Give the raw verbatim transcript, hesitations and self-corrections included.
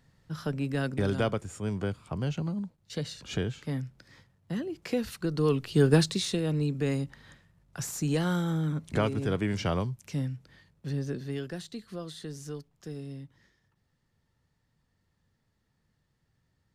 החגיגה הגדולה. ילדה בת עשרים וחמש אמרנו? שש. שש. כן. היה לי כיף גדול, כי הרגשתי שאני בעשייה... גרת בתל אביב עם שלום? כן. והרגשתי כבר שזאת...